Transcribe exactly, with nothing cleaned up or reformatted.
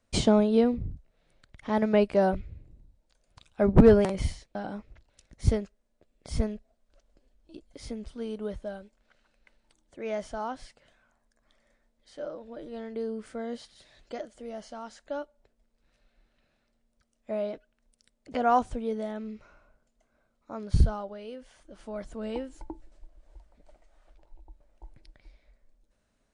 showing you how to make a a really nice uh, synth synth synth lead with a three S O S C. So what you're gonna do first, get the three S O S C up. Alright, get all three of them on the saw wave, the fourth wave.